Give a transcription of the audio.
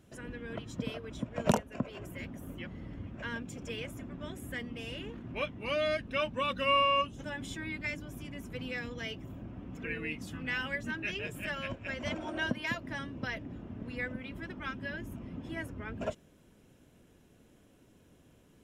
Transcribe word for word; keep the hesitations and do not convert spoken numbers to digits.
On the road each day, which really ends up being six. Yep. Um, today is Super Bowl Sunday. What? What? Go Broncos! Although I'm sure you guys will see this video like three, three weeks from now or something. So by then we'll know the outcome. But we are rooting for the Broncos. He has a Broncos.